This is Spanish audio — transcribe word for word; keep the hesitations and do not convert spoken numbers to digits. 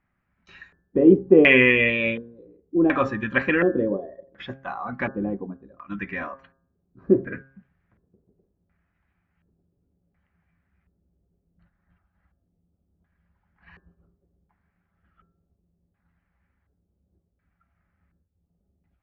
Pediste eh, una cosa y te trajeron otra y bueno, ya está, bancátela y cómetelo, no te queda otra.